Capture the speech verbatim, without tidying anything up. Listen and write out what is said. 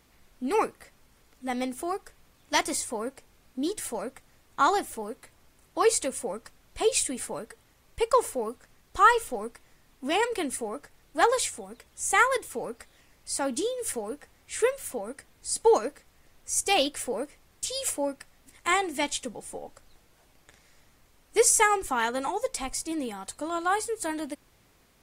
Nork, lemon fork, lettuce fork, meat fork, olive fork, oyster fork, pastry fork, pickle fork, pie fork, ramekin fork, relish fork, salad fork, sardine fork, shrimp fork, spork, steak fork, tea fork, and vegetable fork. This sound file and all the text in the article are licensed under the